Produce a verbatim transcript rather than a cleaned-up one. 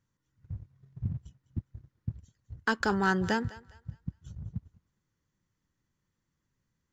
а команда